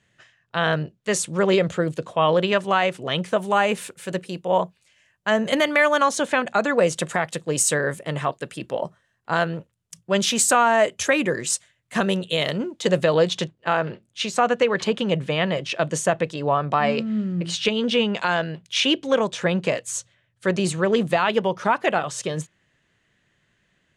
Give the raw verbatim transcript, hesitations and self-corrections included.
Um, this really improved the quality of life, length of life for the people. Um, and then Marilyn also found other ways to practically serve and help the people. Um, when she saw traders coming in to the village, to, um, she saw that they were taking advantage of the Sepikiwan by mm. exchanging um, cheap little trinkets for these really valuable crocodile skins.